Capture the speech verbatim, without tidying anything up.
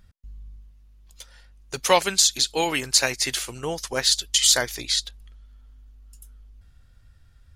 The province is orientated from northwest to southeast.